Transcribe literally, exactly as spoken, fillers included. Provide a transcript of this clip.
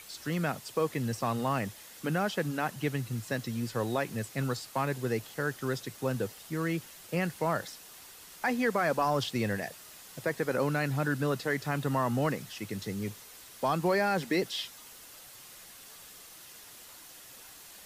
stream outspokenness online, Minaj had not given consent to use her likeness and responded with a characteristic blend of fury and farce. "I hereby abolish the internet. Effective at oh nine hundred military time tomorrow morning," she continued. "Bon voyage, bitch."